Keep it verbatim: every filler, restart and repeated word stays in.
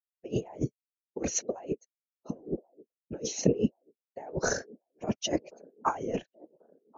Cwmnïau wrth blaid howlau noethni dewch prosiect aur.